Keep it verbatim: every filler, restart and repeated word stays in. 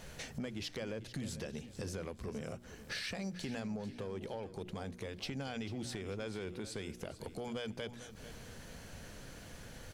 Meg is kellett küzdeni ezzel a problémával. Senki nem mondta, hogy alkotmányt kell csinálni, húsz évvel ezelőtt összehívták a konventet,